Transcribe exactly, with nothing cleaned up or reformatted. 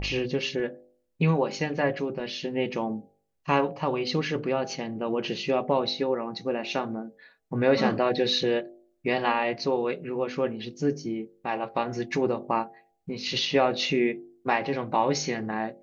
知，就是因为我现在住的是那种他他维修是不要钱的，我只需要报修，然后就会来上门。我没有想到就是原来作为如果说你是自己买了房子住的话，你是需要去买这种保险来